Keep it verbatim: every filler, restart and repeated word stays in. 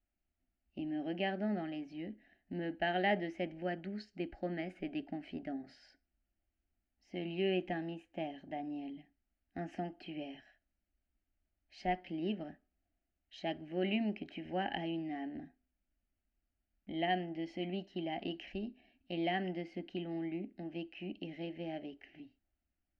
et me regardant dans les yeux, me parla de cette voix douce des promesses et des confidences. Ce lieu est un mystère, Daniel, un sanctuaire. Chaque livre, chaque volume que tu vois a une âme. L'âme de celui qui l'a écrit et l'âme de ceux qui l'ont lu ont vécu et rêvé avec lui.